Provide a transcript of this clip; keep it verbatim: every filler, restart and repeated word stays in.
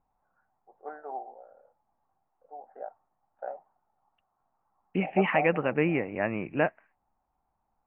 وتقول له روح يعني، فاهم؟ في في حاجات غبية يعني، لا